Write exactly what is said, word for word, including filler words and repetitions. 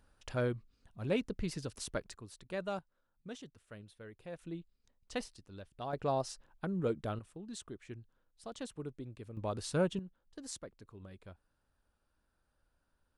At home, I laid the pieces of the spectacles together, measured the frames very carefully, tested the left eyeglass, and wrote down a full description, such as would have been given by the surgeon to the spectacle maker.